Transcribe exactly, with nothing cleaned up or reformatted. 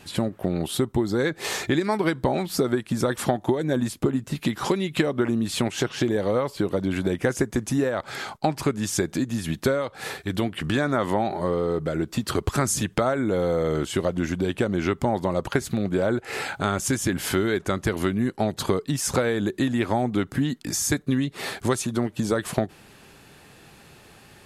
qu'on se posait. Élément de réponse avec Isaac Franco, analyste politique et chroniqueur de l'émission Cherchez l'erreur sur Radio Judaïka. C'était hier entre dix-sept et dix-huit heures et donc bien avant euh, bah, le titre principal euh, sur Radio Judaïka, mais je pense dans la presse mondiale, un cessez-le-feu est intervenu entre Israël et l'Iran depuis cette nuit. Voici donc Isaac Franco.